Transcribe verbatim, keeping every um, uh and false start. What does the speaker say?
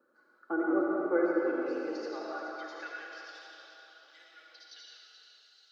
And it was the first thing he just saw.